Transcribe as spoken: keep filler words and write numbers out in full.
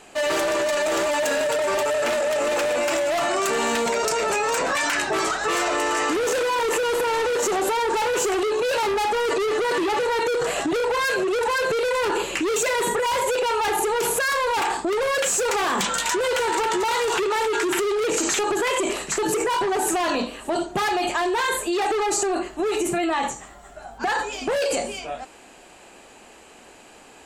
Вот память о нас, и я думаю, что вы будете вспоминать. Да? Будете?